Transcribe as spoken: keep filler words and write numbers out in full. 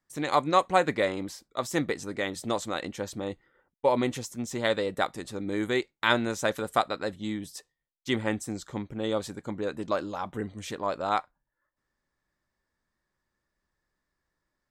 So I've not played the games. I've seen bits of the games. It's not something that interests me. But I'm interested to see how they adapt it to the movie. And as I say, for the fact that they've used Jim Henson's company, obviously the company that did like Labyrinth and shit like that.